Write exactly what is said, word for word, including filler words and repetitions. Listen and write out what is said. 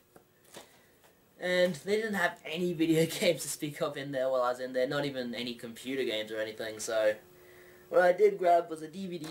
And they didn't have any video games to speak of in there while I was in there, not even any computer games or anything, so what I did grab was a D V D